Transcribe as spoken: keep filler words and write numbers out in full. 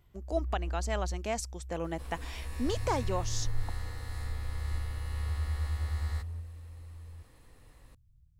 mun kumppanin kanssa sellaisen keskustelun, että mitä jos